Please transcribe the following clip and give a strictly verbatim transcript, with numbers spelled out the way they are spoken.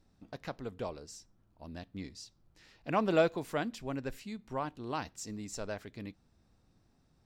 a couple of dollars on that news. And on the local front, one of the few bright lights in the South African economy